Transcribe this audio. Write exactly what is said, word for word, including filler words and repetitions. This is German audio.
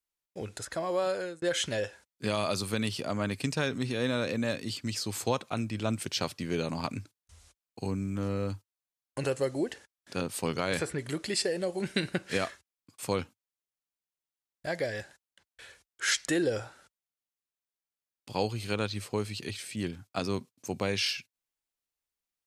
Und das kam aber sehr schnell. Ja, also wenn ich an meine Kindheit mich erinnere, erinnere ich mich sofort an die Landwirtschaft, die wir da noch hatten. Und, äh, Und das war gut? Da, voll geil. Ist das eine glückliche Erinnerung? Ja, voll. Ja, geil. Stille. Brauche ich relativ häufig echt viel. Also, wobei ich